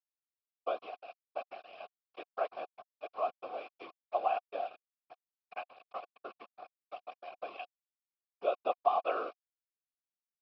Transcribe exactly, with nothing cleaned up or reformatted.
But yeah, that, that kind of gets pregnant and runs away to Alaska. And stuff like that. But yeah, the, the father